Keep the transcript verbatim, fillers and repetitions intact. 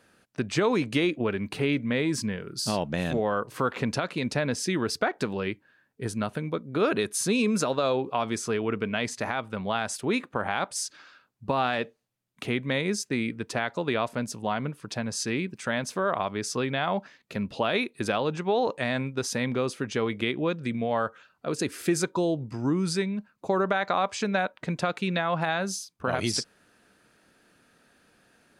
the Joey Gatewood and Cade Mays news oh, man. for for Kentucky and Tennessee, respectively, is nothing but good, it seems, although obviously it would have been nice to have them last week, perhaps. But Cade Mays, the, the tackle, the offensive lineman for Tennessee, the transfer, obviously now can play, is eligible, and the same goes for Joey Gatewood, the more, I would say, physical, bruising quarterback option that Kentucky now has. Perhaps. Oh, he's,